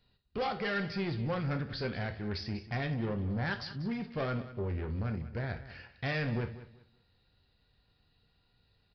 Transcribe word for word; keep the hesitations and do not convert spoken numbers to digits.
Block guarantees one hundred percent accuracy and your max refund or your money back. And with